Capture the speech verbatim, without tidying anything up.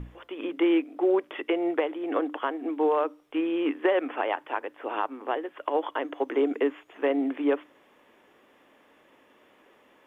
die Idee gut, in Berlin und Brandenburg dieselben Feiertage zu haben, weil es auch ein Problem ist, wenn wir